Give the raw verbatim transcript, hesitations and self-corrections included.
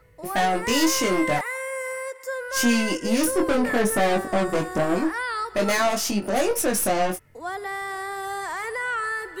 foundation does. She used to think herself a victim, but now she blames herself